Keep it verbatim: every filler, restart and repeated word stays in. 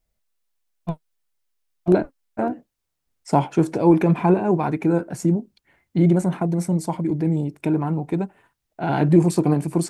حلقة. صح، شفت اول كام حلقة وبعد كده اسيبه. يجي مثلا حد مثلا صاحبي قدامي يتكلم عنه وكده، اديله فرصة كمان، في فرصة